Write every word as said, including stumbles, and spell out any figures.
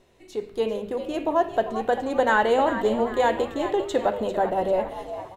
चिपके नहीं, क्योंकि ये बहुत पतली पतली बना रहे हैं और गेहूं के आटे की है तो चिपकने का डर है।